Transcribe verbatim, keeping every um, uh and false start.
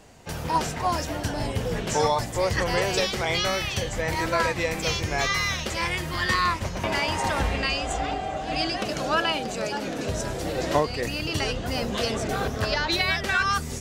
Of course, Mumbai Indians. Oh, of course, Mumbai. Let's find out Sandilad at the end of the match. Charan Bola. Nice, organized. Really, all I enjoyed the place. Okay. I really like the ambience. Yeah, we had rocks.